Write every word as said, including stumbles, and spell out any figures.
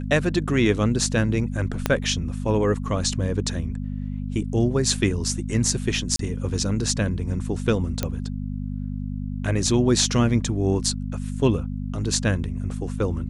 Whatever degree of understanding and perfection the follower of Christ may have attained, he always feels the insufficiency of his understanding and fulfillment of it, and is always striving towards a fuller understanding and fulfillment.